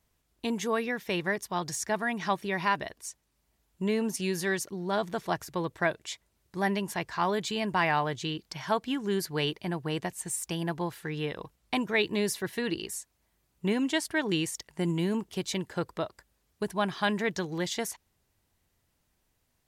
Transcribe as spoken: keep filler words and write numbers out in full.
Enjoy your favorites while discovering healthier habits. Noom's users love the flexible approach, blending psychology and biology to help you lose weight in a way that's sustainable for you. And great news for foodies. Noom just released the Noom Kitchen Cookbook with one hundred delicious